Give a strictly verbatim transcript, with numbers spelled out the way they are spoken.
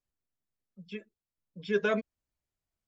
Yo, yo, tam-